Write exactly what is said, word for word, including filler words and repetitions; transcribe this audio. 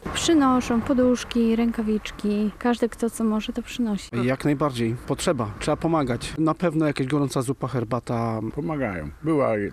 Przynoszą poduszki, rękawiczki. Każdy, kto co może, to przynosi. Jak najbardziej. Potrzeba. Trzeba pomagać. Na pewno jakaś gorąca zupa, herbata. Pomagają. Była